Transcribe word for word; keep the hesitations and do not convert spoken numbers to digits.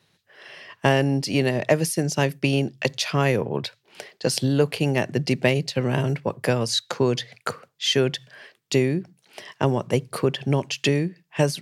And, you know, ever since I've been a child, just looking at the debate around what girls could, should do and what they could not do has